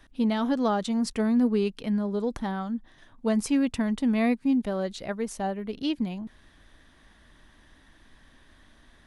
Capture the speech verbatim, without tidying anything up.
He now had lodgings during the week in the little town, whence he returned to Marygreen village every Saturday evening.